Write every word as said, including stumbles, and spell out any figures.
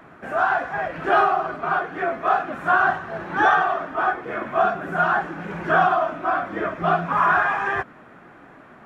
Joe's Barbecue Foot Massage! Joe's Barbecue Foot Massage! Joe's Barbecue Foot Massage!